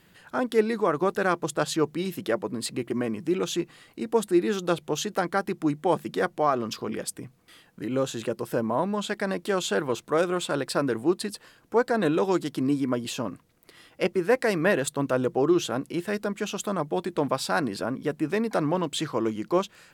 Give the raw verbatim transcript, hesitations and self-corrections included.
αν και λίγο αργότερα αποστασιοποιήθηκε από την συγκεκριμένη δήλωση, υποστηρίζοντας πως ήταν κάτι που υπόθηκε από άλλον σχολιαστή. Δηλώσεις για το θέμα όμως έκανε και ο Σέρβος πρόεδρος Αλεξάντερ Βούτσιτς, που έκανε λόγο για κυνήγι μαγισσών. Επί δέκα ημέρες τον ταλαιπωρούσαν, ή θα ήταν πιο σωστό να πω ότι τον βασάνιζαν, γιατί δεν ήταν μόνο ψυχολογικός,